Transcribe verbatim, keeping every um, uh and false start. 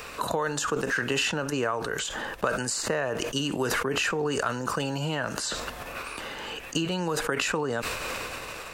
in accordance with the tradition of the elders, but instead eat with ritually unclean hands. Eating with ritually unclean